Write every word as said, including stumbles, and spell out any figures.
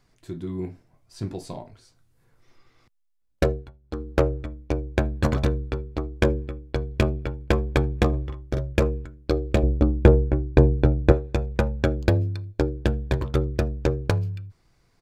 to do simple songs.